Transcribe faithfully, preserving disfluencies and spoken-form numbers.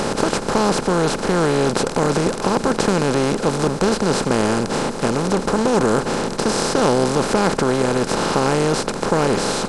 Such prosperous periods are the opportunity of the businessman and of the promoter to sell the factory at its highest price.